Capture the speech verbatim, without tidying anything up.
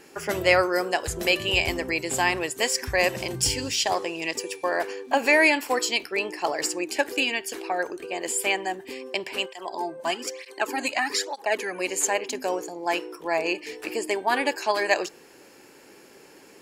from their room that was making it in the redesign was this crib and two shelving units, which were a very unfortunate green color. So we took the units apart, we began to sand them and paint them all white. Now for the actual bedroom, we decided to go with a light gray because they wanted a color that was